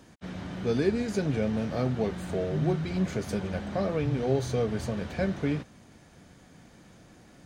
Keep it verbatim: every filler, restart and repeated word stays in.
The ladies and gentlemen I work for would be interested in acquiring your service on a temporary